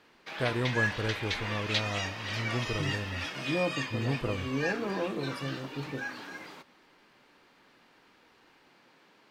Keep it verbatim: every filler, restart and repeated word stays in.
Te haría un buen precio, que no habría ningún problema. No, pues ningún problema. No, no, no, no, no, no, no.